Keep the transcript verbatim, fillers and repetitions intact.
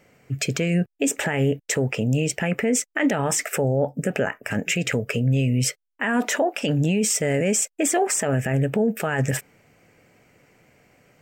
to do is play Talking Newspapers and ask for the Black Country Talking News. Our Talking News service is also available via the